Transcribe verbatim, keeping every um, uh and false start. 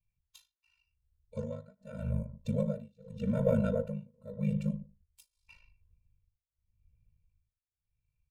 Olwakataano tibabaliriza kugyema abaana bato mu mbuga bw'etyo.